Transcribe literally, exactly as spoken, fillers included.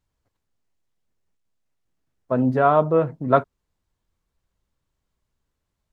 Punjab luck